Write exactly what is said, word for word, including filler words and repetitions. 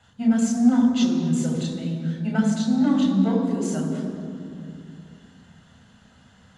You must not join yourself to me. You must not involve yourself.